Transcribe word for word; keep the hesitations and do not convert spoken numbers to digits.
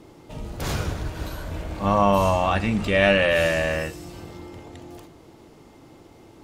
Oh, I didn't get it.